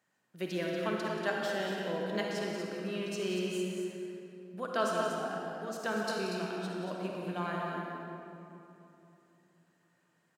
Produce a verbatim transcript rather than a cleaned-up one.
video and content production or connecting with your communities. What doesn't work? What's done too much and what people rely on?